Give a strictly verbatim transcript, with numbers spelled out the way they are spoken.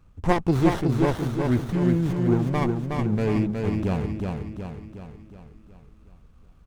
Proposition refused will not be made again.